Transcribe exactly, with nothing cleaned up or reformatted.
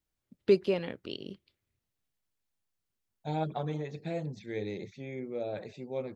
beginner be? Um, I mean, it depends really. If you uh, if you want to